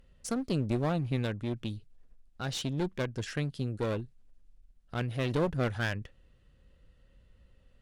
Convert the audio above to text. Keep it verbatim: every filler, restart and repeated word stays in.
something divine in her beauty as she looked at the shrinking girl and held out her hand.